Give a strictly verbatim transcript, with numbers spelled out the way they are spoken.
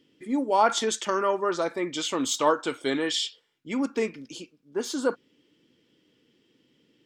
If you watch his turnovers, I think just from start to finish, you would think he, this is a